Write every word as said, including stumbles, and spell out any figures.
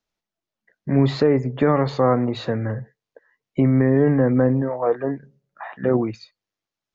Musa iḍegger asɣar-nni s aman, imren aman uɣalen ḥlawit.